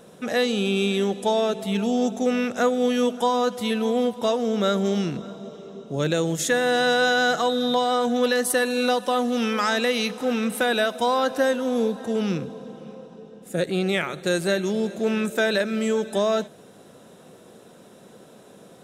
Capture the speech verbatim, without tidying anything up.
أن يقاتلوكم أو يقاتلوا قومهم ولو شاء الله لسلطهم عليكم فلقاتلوكم فإن اعتزلوكم فلم يقاتلوكم